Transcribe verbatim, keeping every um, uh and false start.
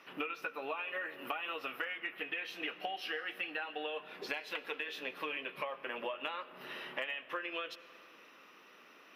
Notice that the liner vinyl is in very good condition. The upholstery, everything down below is in excellent condition, including the carpet and whatnot. And then pretty much